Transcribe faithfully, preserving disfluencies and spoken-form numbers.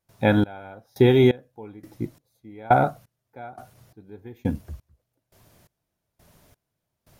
en la serie policíaca The Division.